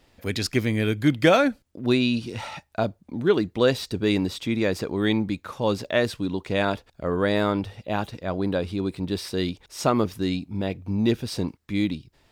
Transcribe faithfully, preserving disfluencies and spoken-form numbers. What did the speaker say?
We're just giving it a good go. We are really blessed to be in the studios that we're in because as we look out around out our window here, we can just see some of the magnificent beauty.